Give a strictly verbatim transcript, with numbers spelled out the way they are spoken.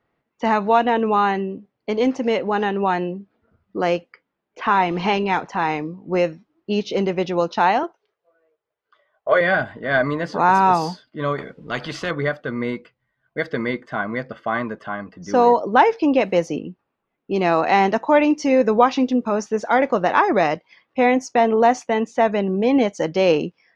to have one-on-one, an intimate one-on-one, like time, hangout time with each individual child? Oh yeah, yeah. I mean, that's wow. It's, it's, you know, like you said, we have to make we have to make time. We have to find the time to do so it. So life can get busy, you know. And according to the Washington Post, this article that I read, parents spend less than seven minutes a day